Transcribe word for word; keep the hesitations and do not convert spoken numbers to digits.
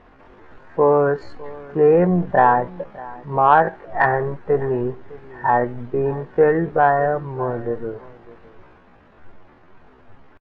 first claimed that Mark Antony had been killed by a murderer.